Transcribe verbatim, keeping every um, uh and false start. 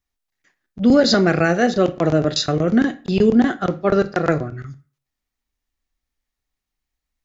Dues amarrades al port de Barcelona i una al port de Tarragona.